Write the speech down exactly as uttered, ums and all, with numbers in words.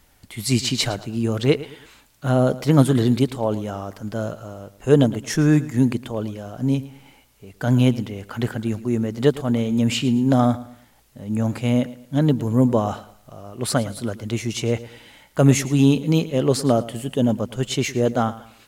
tuzi chi cha de gi yore uh tringa zo lerim di tholia tanda pheonang ge chu gyung gi tholia ani kangye de khande khande yong gu yeme de thone nyamshi na nyongkhe ngani bunro ba losa yang zula de shu che kami shu gi ani losla tuzu tena ba thoche shu ya da